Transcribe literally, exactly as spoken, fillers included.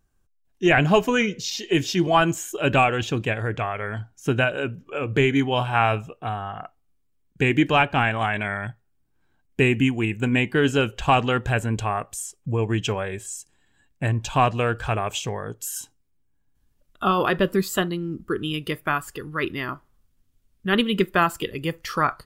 Yeah, and hopefully, she, if she wants a daughter, she'll get her daughter, so that a, a baby will have uh, baby black eyeliner, baby weave. The makers of toddler peasant tops will rejoice, and toddler cutoff shorts. Oh, I bet they're sending Brittany a gift basket right now. Not even a gift basket, a gift truck.